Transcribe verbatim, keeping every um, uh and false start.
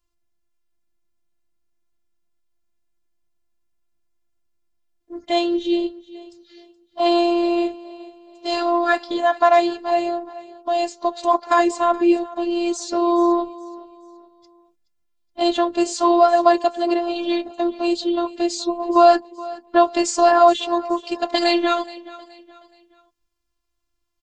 Entendi. É, eu aqui na Paraíba, eu conheço poucos locais, sabe? Eu conheço é, João Pessoa, eu moro em Campina Grande, eu conheço João Pessoa. João Pessoa é ótimo porque Campina Grande